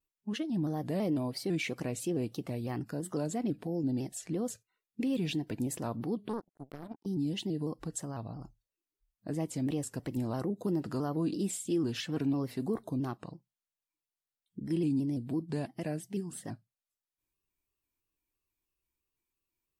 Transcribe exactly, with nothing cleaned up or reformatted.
Уже не молодая, но все еще красивая китаянка с глазами полными слез бережно поднесла Будду к губам и нежно его поцеловала. Затем резко подняла руку над головой и с силой швырнула фигурку на пол. Глиняный Будда разбился.